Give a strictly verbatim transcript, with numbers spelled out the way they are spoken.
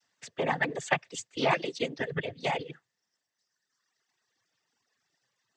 Esperaba en la sacristía leyendo el breviario.